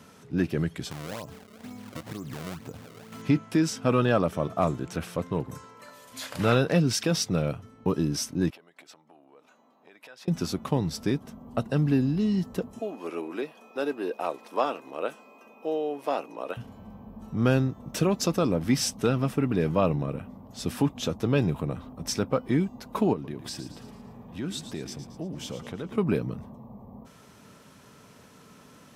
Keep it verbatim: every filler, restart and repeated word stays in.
lika mycket som jag. Jag trodde jag inte. Hittills hade hon i alla fall aldrig träffat någon. När en älskar snö och is lika mycket som Boel är det kanske inte så konstigt att en blir lite orolig när det blir allt varmare och varmare. Men trots att alla visste varför det blev varmare så fortsatte människorna att släppa ut koldioxid. Just det som orsakade problemen.